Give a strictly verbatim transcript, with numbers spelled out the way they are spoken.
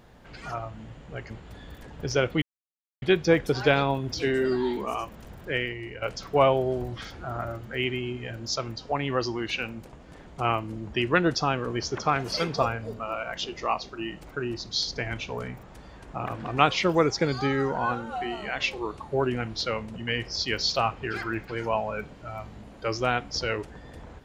Um, like, is that if we did take this down to um, a, a twelve eighty and seven twenty resolution, um, the render time, or at least the time to sim time, uh, actually drops pretty pretty substantially. Um, I'm not sure what it's going to do on the actual recording, so you may see us stop here briefly while it um, does that. So